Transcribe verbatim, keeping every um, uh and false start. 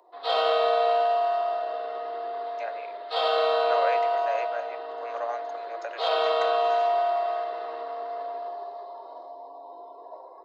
يعني النوعية دي من اللعيبة هي بتكون رهان كل مدرب يديك